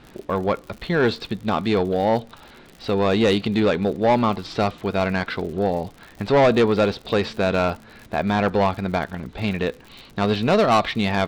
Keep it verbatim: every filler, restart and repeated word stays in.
or what appears to not be a wall. So uh, yeah, you can do like wall-mounted stuff without an actual wall. And so all I did was I just placed that uh, that matter block in the background and painted it. Now there's another option you have